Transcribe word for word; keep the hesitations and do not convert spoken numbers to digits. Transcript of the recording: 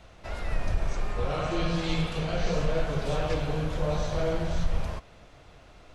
The National Blue Cross Codes.